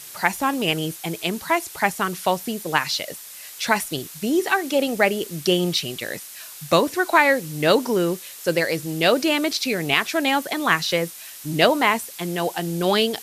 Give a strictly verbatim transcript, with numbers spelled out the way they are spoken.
press-on manis, and Impress press-on falsies lashes. Trust me, these are getting ready game changers. Both require no glue, so there is no damage to your natural nails and lashes, no mess, and no annoying